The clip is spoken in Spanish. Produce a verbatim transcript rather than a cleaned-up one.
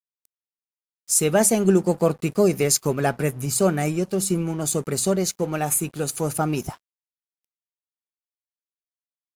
Se basa en glucocorticoides como la prednisona y otros inmunosupresores como la ciclofosfamida.